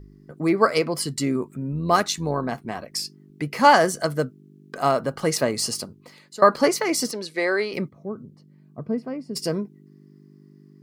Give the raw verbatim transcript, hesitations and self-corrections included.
we were able to do much more mathematics because of the uh, the place value system. So our place value system is very important. Our place value system